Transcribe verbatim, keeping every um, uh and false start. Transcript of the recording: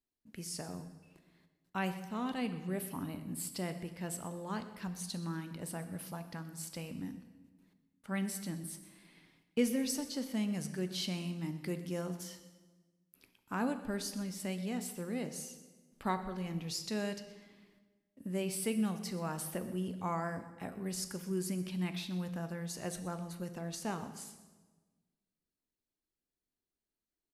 be so. I thought I'd riff on it instead because a lot comes to mind as I reflect on the statement. For instance, is there such a thing as good shame and good guilt? I would personally say yes, there is. Properly understood, they signal to us that we are at risk of losing connection with others as well as with ourselves.